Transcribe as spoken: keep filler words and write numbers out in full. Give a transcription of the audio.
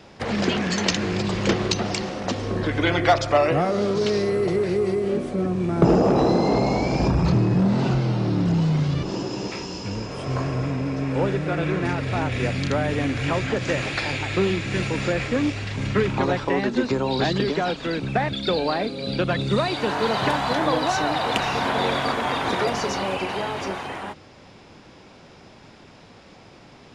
Kick it in the guts, Barry. Far away from my all you've got to do now is pass the Australian culture test. Three simple questions, three correct answers, you and you together? Go through that doorway to the greatest little country in the world. To bless his head, yards of